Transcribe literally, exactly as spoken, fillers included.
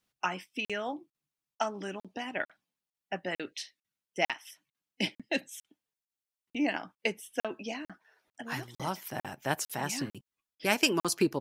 I feel a little better about death. It's, you know, it's so, yeah. I, I love it. that. That's fascinating. Yeah. yeah, I think most people